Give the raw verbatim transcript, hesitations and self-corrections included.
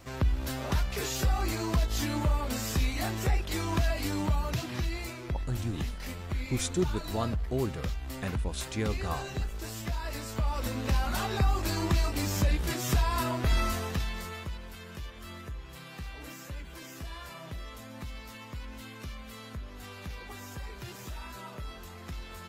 A youth who stood with one older and of austere garb.